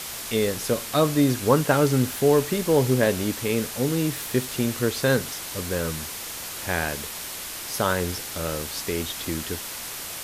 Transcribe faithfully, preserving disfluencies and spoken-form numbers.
And so of these one thousand four people who had knee pain, only fifteen percent of them had signs of stage two to